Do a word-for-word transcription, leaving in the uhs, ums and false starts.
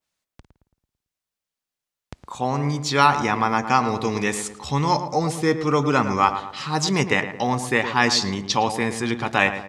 こんにちは、山中もとむです。この音声プログラムは初めて音声配信に挑戦する方へ